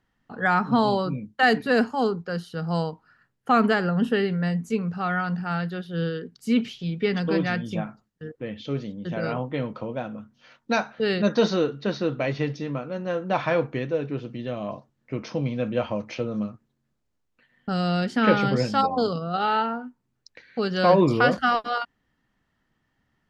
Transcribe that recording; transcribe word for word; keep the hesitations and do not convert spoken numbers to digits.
然嗯嗯后嗯在最后的时候放在冷水里面浸泡，让它就是鸡皮变得收更加紧紧一下，实。对，收紧一下，然是的，后更有口感嘛。那那对。这是这是白切鸡嘛？那那那还有别的就是比较就出名的比较好吃的吗？呃，确实不像是很多。烧鹅啊，或者烧鹅，叉烧啊，